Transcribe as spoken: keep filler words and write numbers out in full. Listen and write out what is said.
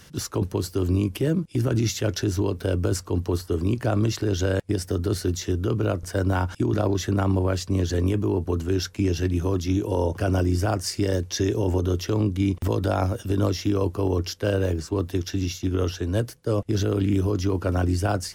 z kompostownikiem i dwadzieścia trzy złote bez kompostownika. Myślę, że jest to dosyć dobra cena i udało się nam właśnie, że nie było podwyżki, jeżeli chodzi o kanalizację czy o wodociągi. Woda wynosi około cztery złote trzydzieści groszy netto. Jeżeli chodzi o kanalizację,